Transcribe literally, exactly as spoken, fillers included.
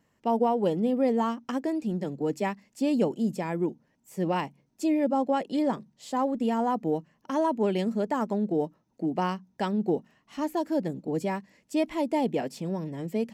包括委内瑞拉、阿根廷等国家皆有意加入。此外，近日包括伊朗、沙烏地阿拉伯、阿拉伯联合大公国、古巴、刚果、哈萨克等国家皆派代表前往南非